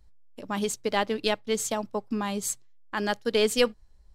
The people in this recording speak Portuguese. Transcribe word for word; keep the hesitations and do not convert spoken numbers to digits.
uma respirada e apreciar um pouco mais a natureza. E eu